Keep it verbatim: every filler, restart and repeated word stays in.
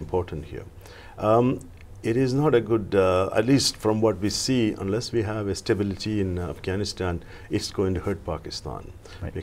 important here. Um, it is not a good, uh, at least from what we see, unless we have a stability in Afghanistan, it's going to hurt Pakistan. Right.